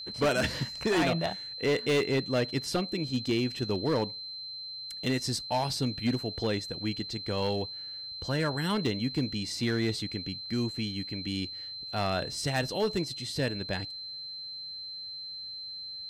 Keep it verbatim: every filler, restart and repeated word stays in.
but uh, you know, it, it, it like it's something he gave to the world, and it's this awesome, beautiful place that we get to go play around in. You can be serious, you can be goofy, you can be uh, sad. It's all the things that you said in the back.